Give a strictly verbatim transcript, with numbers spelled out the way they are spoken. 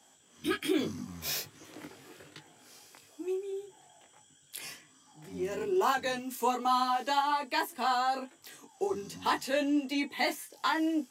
Mimi. Wir lagen vor Madagaskar und hatten die Pest an